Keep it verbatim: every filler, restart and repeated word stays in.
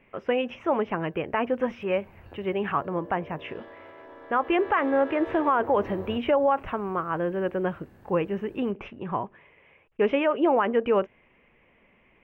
所以其实我们想的点大概就这些，就决定好，那么办下去了。然后边办呢，边策划的过程，的确，我他妈的这个真的很贵，就是硬体齁，有些用用完就丢。